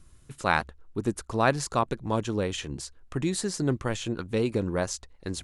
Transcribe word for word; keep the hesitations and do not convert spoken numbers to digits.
flat, with its kaleidoscopic modulations, produces an impression of vague unrest and